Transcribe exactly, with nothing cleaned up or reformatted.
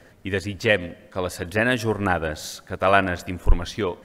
i desitgem que les setzenes jornades catalanes d'informació